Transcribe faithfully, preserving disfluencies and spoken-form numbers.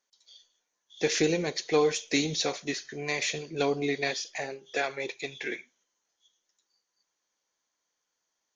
The film explores themes of discrimination, loneliness, and the American dream.